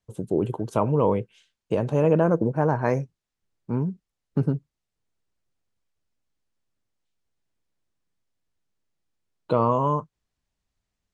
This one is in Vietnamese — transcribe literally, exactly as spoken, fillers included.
phục vụ cho cuộc sống rồi, thì anh thấy cái đó nó cũng khá là hay. Ừ. Có.